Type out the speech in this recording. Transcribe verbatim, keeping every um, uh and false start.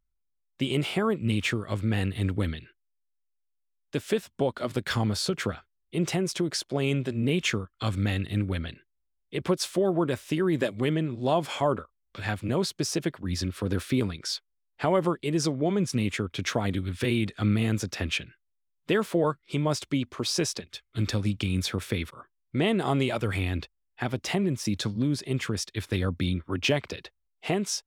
The inherent nature of men and women. The fifth book of the Kama Sutra intends to explain the nature of men and women. It puts forward a theory that women love harder, but have no specific reason for their feelings. However, it is a woman's nature to try to evade a man's attention. Therefore, he must be persistent until he gains her favor. Men, on the other hand, have a tendency to lose interest if they are being rejected. Hence,